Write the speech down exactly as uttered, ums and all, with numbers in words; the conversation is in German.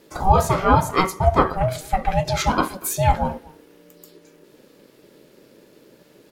Das Große Haus als Unterkunft für britische Offiziere.